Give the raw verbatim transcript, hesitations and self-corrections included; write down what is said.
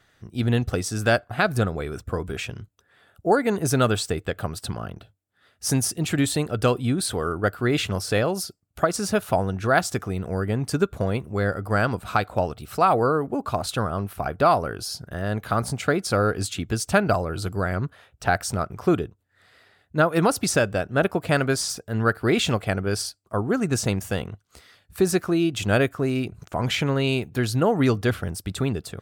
even in places that have done away with prohibition. Oregon is another state that comes to mind. Since introducing adult use or recreational sales, prices have fallen drastically in Oregon to the point where a gram of high-quality flower will cost around five dollars, and concentrates are as cheap as ten dollars a gram, tax not included. Now, it must be said that medical cannabis and recreational cannabis are really the same thing. Physically, genetically, functionally, there's no real difference between the two.